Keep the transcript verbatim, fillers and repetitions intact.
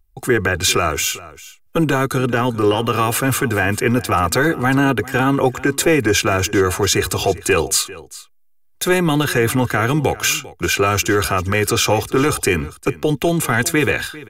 Ook weer bij de sluis. Een duiker daalt de ladder af en verdwijnt in het water, waarna de kraan ook de tweede sluisdeur voorzichtig optilt. Twee mannen geven elkaar een box. De sluisdeur gaat metershoog de lucht in. Het ponton vaart weer weg.